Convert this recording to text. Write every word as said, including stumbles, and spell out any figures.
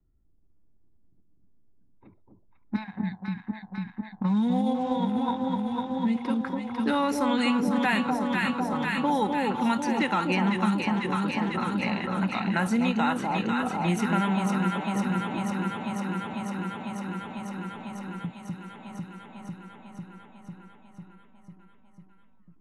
うんうんうんうんうん。おー、めちゃくちゃ、その演舞台が、その、なんかその、と、まあ、父が芸能関係の関係とかで、なんか、馴染みがある、身近なもの、身近なもの、身近なもの、身近なもの、身近なもの、身近なもの、身近なもの、身近なもの、身近なもの、